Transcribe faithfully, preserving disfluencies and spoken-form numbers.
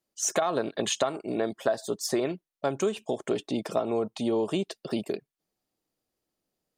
Skalen entstanden im Pleistozän beim Durchbruch durch die Granodiorit-Riegel.